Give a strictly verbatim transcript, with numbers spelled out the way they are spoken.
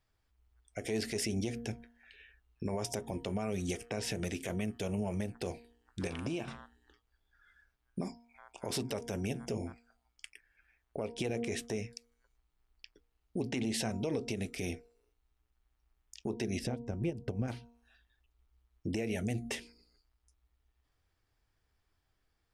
aquellos que se inyectan. No basta con tomar o inyectarse medicamento en un momento del día, ¿no? O su tratamiento, cualquiera que esté utilizando lo tiene que utilizar también, tomar diariamente.